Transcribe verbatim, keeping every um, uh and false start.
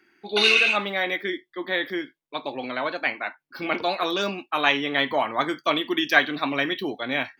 กูไม่รู้จะทำยังไงเนี่ยคือโอเคคือเราตกลงกันแล้วว่าจะแต่งแต่คือมันต้องเอาเริ่มอะไรยังไงก่อนวะคือตอนนี้กูดีใจจนทำอะไรไม่ถูกอ่ะเนี่ย